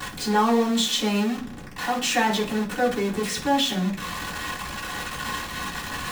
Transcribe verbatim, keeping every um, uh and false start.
To gnaw one's chain, how tragic and appropriate the expression.